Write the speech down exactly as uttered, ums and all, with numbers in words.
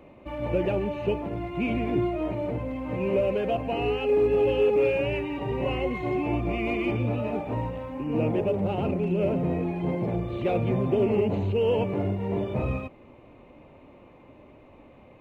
Deia un subtil, la meva parla ben plausibil, la meva parla ja diu d'on soc.